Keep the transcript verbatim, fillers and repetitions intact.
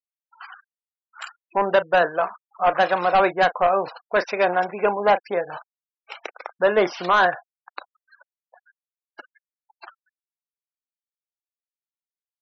Mondo è bello, guarda che meraviglia qua, oh, queste che è un'antica mura a pietra, bellissima eh.